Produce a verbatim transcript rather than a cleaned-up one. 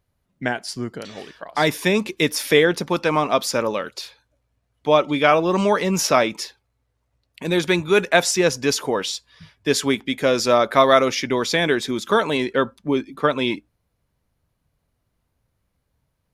Matt Sluka and Holy Cross. I think it's fair to put them on upset alert, but we got a little more insight, and there's been good F C S discourse this week because uh, Colorado's Shedeur Sanders, who is currently or was currently